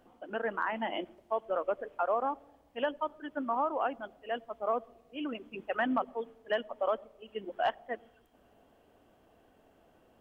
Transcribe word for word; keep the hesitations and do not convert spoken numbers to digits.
مستمر معانا انخفاض درجات الحراره خلال فتره النهار وايضا خلال فترات الليل، ويمكن كمان ملحوظ خلال فترات الليل المتاخر